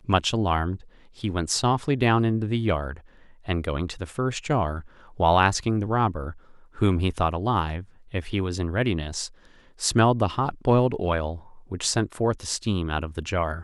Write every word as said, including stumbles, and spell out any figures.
Much alarmed, he went softly down into the yard, and going to the first jar, while asking the robber, whom he thought alive, if he was in readiness, smelled the hot boiled oil, which sent forth a steam out of the jar.